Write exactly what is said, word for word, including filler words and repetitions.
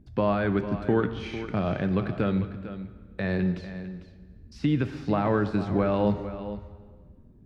spy with the torch uh, and look at them and see the flowers as well.